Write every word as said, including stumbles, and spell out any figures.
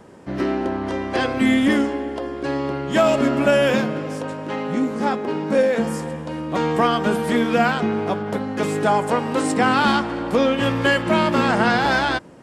And you, you'll be blessed. You have the best. I promise you that. I'll pick a star from the sky, pull your name from a hat.